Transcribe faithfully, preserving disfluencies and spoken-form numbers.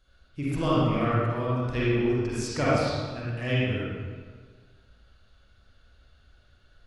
He flung the article on the table with disgust and anger.